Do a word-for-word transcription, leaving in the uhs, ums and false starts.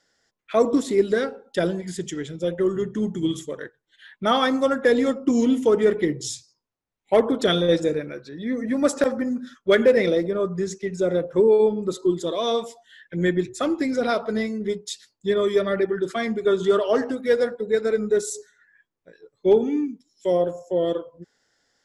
How to sail the challenging situations. I told you two tools for it. Now I'm going to tell you a tool for your kids. How to channelize their energy. You, you must have been wondering, like, you know, these kids are at home, the schools are off, and maybe some things are happening which, you know, you're not able to find because you're all together, together in this home for, for